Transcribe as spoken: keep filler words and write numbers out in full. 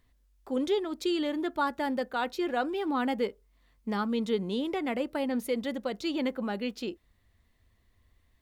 குன்றின் உச்சியிலிருந்து பார்த்த அந்தக் காட்சி ரம்யமானது! நாம் இன்று நீண்ட நடைப்பயணம் சென்றது பற்றி எனக்கு மகிழ்ச்சி.